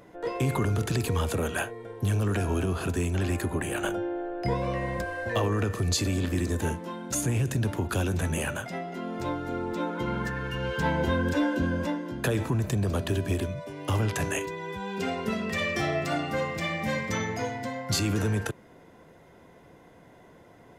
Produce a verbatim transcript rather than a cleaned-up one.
ഈ കുടുംബത്തിലേക്ക് മാത്രമല്ല, ഞങ്ങളുടെ ഓരോ ഹൃദയങ്ങളിലേക്ക് കൂടിയാണ്. അവളുടെ പുഞ്ചിരിയിൽ വിരിഞ്ഞത് സ്നേഹത്തിന്റെ പൂക്കാലം തന്നെയാണ്. കൈപുണ്യത്തിന്റെ മറ്റൊരു പേരും അവൾ തന്നെ. ജീവിതം ഇത്ര